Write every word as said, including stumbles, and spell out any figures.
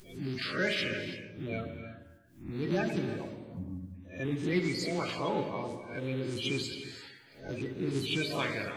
nutrition, you know, we got to know. And it gave me so much hope. I mean, it was just, it was just like a